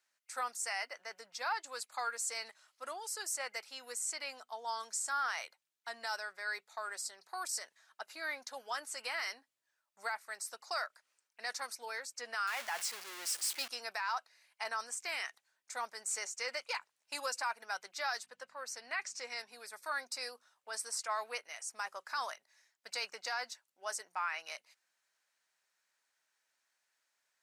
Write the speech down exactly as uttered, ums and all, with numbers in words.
Trump said that the judge was partisan, but also said that he was sitting alongside another very partisan person, appearing to once again reference the clerk. And now Trump's lawyers denied that's who he was speaking about, and on the stand, Trump insisted that, yeah, he was talking about the judge, but the person next to him he was referring to was the star witness, Michael Cohen. But Jake, the judge, wasn't buying it.